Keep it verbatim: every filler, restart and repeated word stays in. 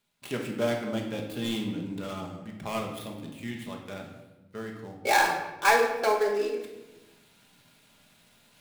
kept you back and make that team and uh, be part of something huge like that. Very cool. Yeah, I was so relieved.